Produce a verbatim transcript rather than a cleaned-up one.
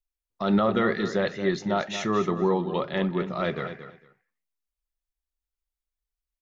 Another is that he is not sure the world will end with either.